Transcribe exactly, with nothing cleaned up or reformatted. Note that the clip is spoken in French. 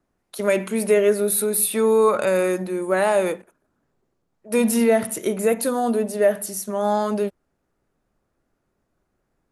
qui vont être plus des réseaux sociaux, euh, de voilà, euh, de diverti exactement, de divertissement, de